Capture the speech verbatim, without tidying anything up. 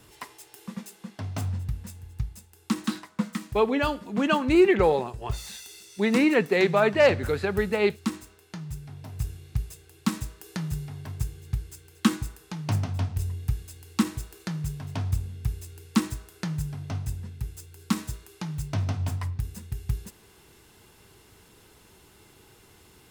But we don't, we don't need it all at once. We need it day by day, because every day